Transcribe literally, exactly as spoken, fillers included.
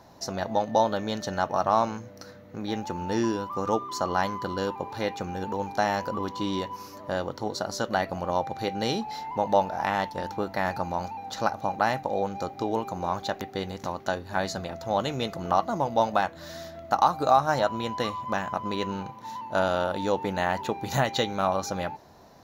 สมัยบองบองในเมียนจะนับอารมณ์เมียนจุ่มนื้อก็รบสลายตะเลประเภทจุ่มนื้อโดนตาก็โดยจีวัตถุสะสดได้กับมรอประเภทนี้บองบองอาจะทั่วกากับมองฉลาดผ่องได้ปะโอนตัวตัวกับมองจับไปเป็นในต่อเตยให้สมัยทอนี่เมียนกับน็อตนะบองบองแบบแต่อ๋อคืออ๋อให้อัดเมียนเตะแบบอัดเมียนโยปีนาจุกปีนาเจงมาสมัย